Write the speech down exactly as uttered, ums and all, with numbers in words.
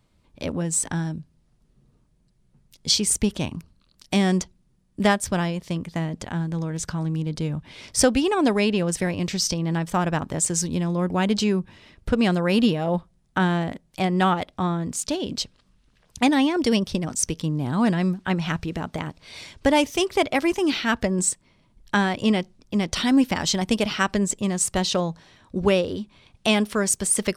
It was, um, she's speaking. And that's what I think that uh, the Lord is calling me to do. So being on the radio is very interesting, and I've thought about this is, you know, Lord, why did you put me on the radio uh, and not on stage? And I am doing keynote speaking now, and I'm I'm happy about that. But I think that everything happens uh, in a in a timely fashion. I think it happens in a special way and for a specific